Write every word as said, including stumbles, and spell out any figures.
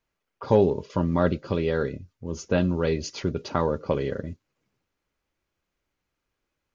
Coal from Mardy Colliery was then raised through the Tower Colliery.